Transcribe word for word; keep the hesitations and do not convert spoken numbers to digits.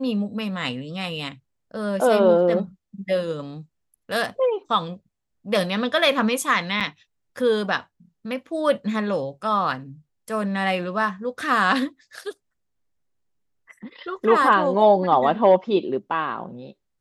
มีมุกใหม่ๆหรือไงอ่ะเออเใช้มุกเต็มออเดิมแล้วของเดี๋ยวนี้มันก็เลยทำให้ฉันน่ะคือแบบไม่พูดฮัลโหลก่อนจนอะไรรู้ป่ะลูกค้าลูกค้าโทรลูกค้างงเหรอมาว่าโทรผิดหรือเปล่าอย่างนี้